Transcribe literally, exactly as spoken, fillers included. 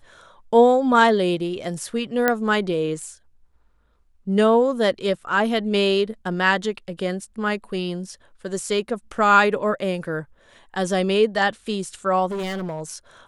O my lady and sweetener of my days, know that if I had made a magic against my queens for the sake of pride or anger, as I made that feast for all the animals,